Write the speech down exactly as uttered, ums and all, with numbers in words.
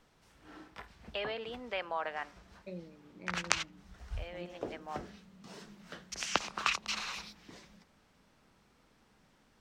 Evelyn de Morgan. Eh, eh, Evelyn de Morgan.